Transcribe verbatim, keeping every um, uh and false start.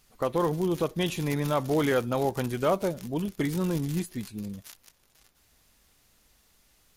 в которых будут отмечены имена более одного кандидата, будут признаны недействительными.